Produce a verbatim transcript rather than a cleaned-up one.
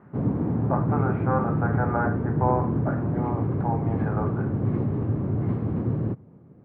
After the show, the second night, people like you told me they loved it.